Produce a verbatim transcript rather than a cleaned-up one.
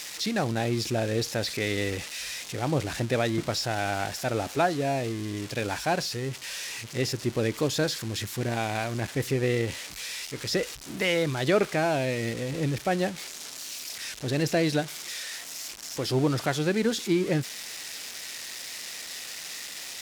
China, una isla de estas que, que vamos, la gente va allí para estar a la playa y relajarse, ese tipo de cosas, como si fuera una especie de, yo qué sé, de Mallorca eh, en España. Pues en esta isla, pues hubo unos casos de virus y en